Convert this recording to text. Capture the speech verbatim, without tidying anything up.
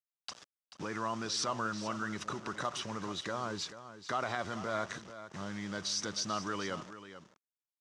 later on this summer and wondering if Cooper Kupp's one of those guys. Got to have him back. I mean, that's that's not really a